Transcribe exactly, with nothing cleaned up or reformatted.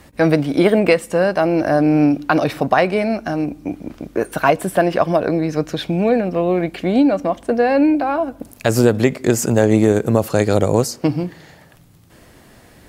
Ja, und wenn die Ehrengäste dann ähm, an euch vorbeigehen, ähm, reizt es dann nicht auch mal irgendwie so zu schmulen und so, die Queen, was macht sie denn da? Also der Blick ist in der Regel immer frei geradeaus. Mhm.